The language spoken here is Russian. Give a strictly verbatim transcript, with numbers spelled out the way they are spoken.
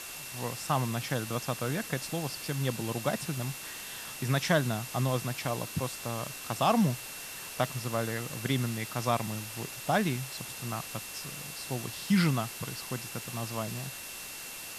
в самом начале двадцатого века это слово совсем не было ругательным. Изначально оно означало просто казарму, так называли временные казармы в Италии. Собственно, от слова «хижина» происходит это название.